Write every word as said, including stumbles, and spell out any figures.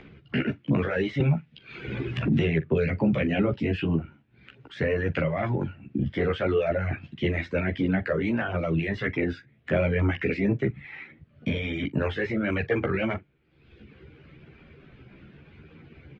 honradísima de poder acompañarlo aquí en su sede de trabajo. Y quiero saludar a quienes están aquí en la cabina, a la audiencia que es cada vez más creciente. Y no sé si me meten problemas.